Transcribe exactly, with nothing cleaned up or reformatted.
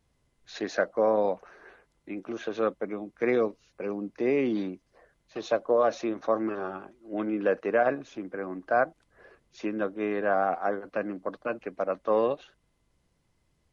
se sacó, incluso yo creo, pregunté y se sacó así en forma unilateral, sin preguntar, siendo que era algo tan importante para todos.